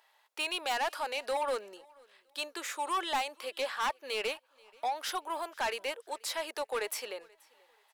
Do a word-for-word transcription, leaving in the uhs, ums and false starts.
তিনি ম্যারাথনে দৌড়ননি, কিন্তু শুরুর লাইন থেকে হাত নেড়ে অংশগ্রহণকারীদের উৎসাহিত করেছিলেন।